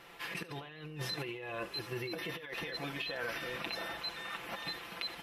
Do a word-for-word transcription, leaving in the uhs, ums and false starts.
Lens, the uh, the, the Derek here, move your shadow, please.